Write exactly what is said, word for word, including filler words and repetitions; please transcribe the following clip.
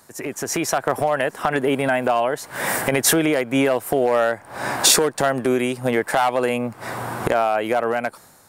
It's, it's a Seasucker Hornet, one hundred eighty-nine dollars, and it's really ideal for short-term duty when you're traveling. Uh, you got to rent a